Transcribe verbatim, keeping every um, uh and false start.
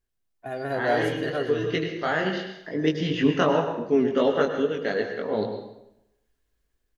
É verdade, você Aí tem as razão. coisas que ele faz, aí meio que junta ó, conjunta a obra toda, cara, e fica bom.